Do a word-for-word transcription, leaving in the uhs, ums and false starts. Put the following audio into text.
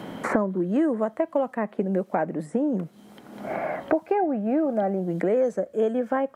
Do you, vou até colocar aqui no meu quadrozinho, porque o you na língua inglesa, ele vai